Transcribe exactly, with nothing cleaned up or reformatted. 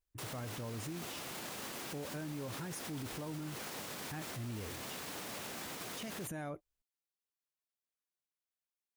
to five dollars each, or earn your high school diploma at any age. Check us out